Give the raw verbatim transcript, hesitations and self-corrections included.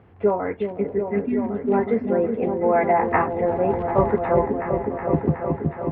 George is the second largest lake in Florida after Lake Okeechobee.